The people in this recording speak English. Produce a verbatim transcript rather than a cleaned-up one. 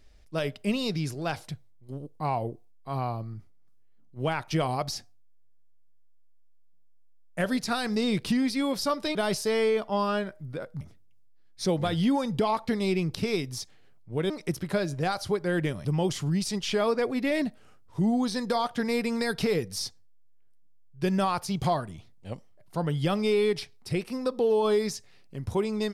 like any of these left uh, um, whack jobs, every time they accuse you of something I say on the, so by you indoctrinating kids, what it, it's because that's what they're doing. The most recent show that we did, who was indoctrinating their kids? The Nazi Party. Yep. From a young age, taking the boys and putting them